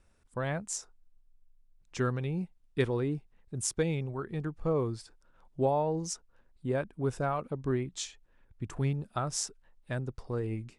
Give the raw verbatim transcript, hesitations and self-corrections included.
France, Germany, Italy, and Spain were interposed, walls yet without a breach, between us and the plague.